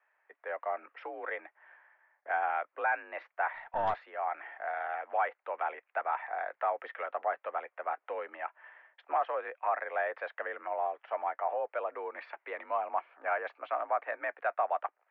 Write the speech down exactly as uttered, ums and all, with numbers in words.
sitten, joka on suurin ää, lännestä Aasiaan ää, vaihtovälittävä, ää, tai opiskelijoita vaihtovälittävä toimija. Sitten mä soitin Harrille, ja itse asiassa Ville, me ollaan ollut samaan aikaan H P:lla duunissa, pieni maailma, ja, ja sitten mä sanoin vaan, että hei, meidän pitää tavata.